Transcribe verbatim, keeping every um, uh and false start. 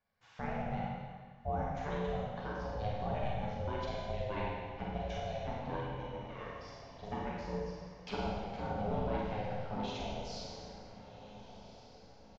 fragment or trying to constantly avoid it as much as we might habitually have done in the past. Does that make sense? Totally, totally. One of my favorite questions.